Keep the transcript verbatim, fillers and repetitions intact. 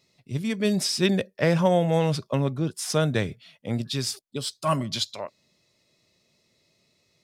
If you've been sitting at home on a on a good Sunday and you just your stomach just start